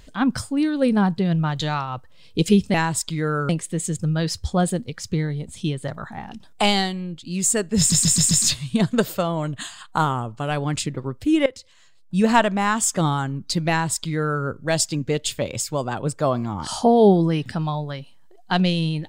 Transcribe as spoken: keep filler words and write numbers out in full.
I'm clearly not doing my job if he thinks your thinks this is the most pleasant experience he has ever had. And you said this to me on the phone, uh, but I want you to repeat it. You had a mask on to mask your resting bitch face while that was going on. Holy camole. I mean,